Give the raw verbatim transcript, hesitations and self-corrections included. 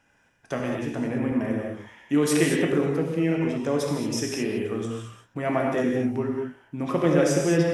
También, ese también es muy melo. Y vos que yo te pregunto aquí una cosita, vos que me dice que sos muy amante del fútbol. ¿Nunca pensaste pues